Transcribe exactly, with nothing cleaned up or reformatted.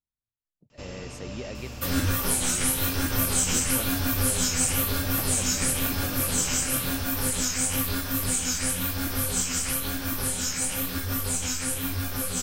آه سيئة جدا.